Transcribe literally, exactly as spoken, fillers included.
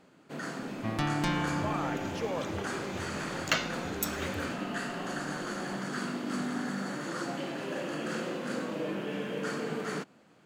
By George.